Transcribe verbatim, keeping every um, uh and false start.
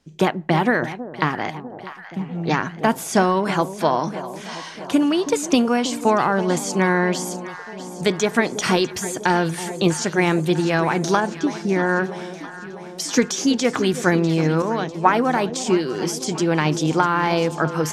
get better at it. Mm-hmm. Yeah, that's so helpful. Can we distinguish for our listeners the different types of Instagram video? I'd love to hear strategically from you, why would I choose to do an I G Live or post